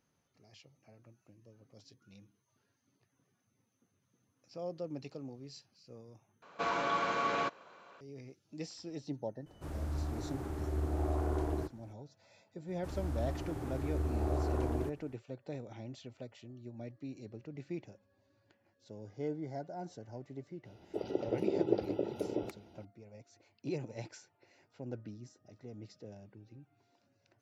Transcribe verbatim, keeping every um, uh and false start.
Clash of, I don't remember what was its name. So the mythical movies. So you- this is important. Uh, just listen to this small house. If you had some wax to plug your ears and a mirror to deflect the hind's reflection, you might be able to defeat her. So here we have the answer how to defeat her. You already have the beer wax, so not beer wax, ear wax from the bees. Actually, I mixed uh, two things.